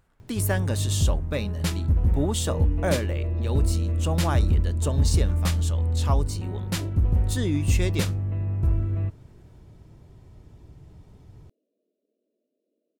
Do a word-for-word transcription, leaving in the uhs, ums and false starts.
第三个是守备能力，捕手、二垒、游击、中外野的中线防守超级稳固。至于缺点，